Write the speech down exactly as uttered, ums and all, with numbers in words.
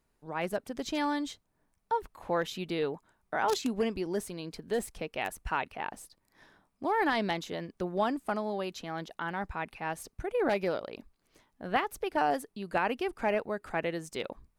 Rise up to the challenge? Of course you do, or else you wouldn't be listening to this kick-ass podcast. Laura and I mention the One Funnel Away Challenge on our podcast pretty regularly. That's because you got to give credit where credit is due.